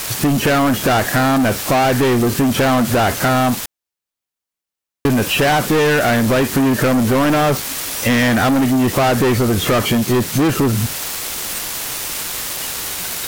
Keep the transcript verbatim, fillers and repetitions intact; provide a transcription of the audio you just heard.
listing challenge dot com. That's five day listing challenge dot com. In the chat there, I invite for you to come and join us, and I'm going to give you five days of instruction. If this was